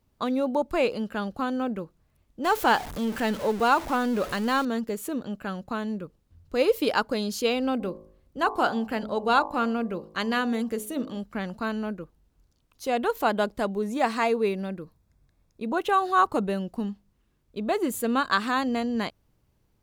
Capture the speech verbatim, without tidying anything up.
ɔnye wobɔpɔe nkrankwan no do, na fa nkran oguaa kwan do anaa mankasim nkrankwan do. Pɔe fi akwanhyia no do, na kɔ nkran oguaa kwan no do anaa mankasim nkrankwan no do. Kyerɛdo fa Doctor Busia Highway no do. Ibotwa ho akɔ benkum. Ibedi sema ahanan na